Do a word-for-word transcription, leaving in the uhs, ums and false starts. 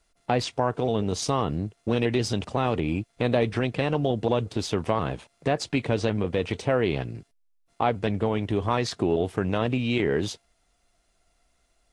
I sparkle in the sun, when it isn't cloudy, and I drink animal blood to survive. That's because I'm a vegetarian. I've been going to high school for ninety years.